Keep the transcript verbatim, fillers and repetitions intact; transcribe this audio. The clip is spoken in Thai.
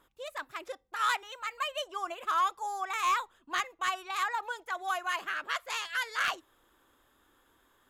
ที่สำคัญคือตอนนี้มันไม่ได้อยู่ในท้องกูแล้วมันไปแล้วแล้วมึงจะโวยวายหาพระแสงอะไร